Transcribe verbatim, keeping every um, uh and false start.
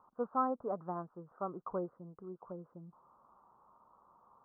Society advances from equation to equation.